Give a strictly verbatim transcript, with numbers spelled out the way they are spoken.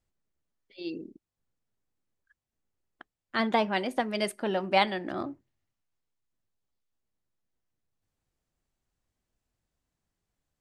Sí. Anda, y Juanes también es colombiano, ¿no?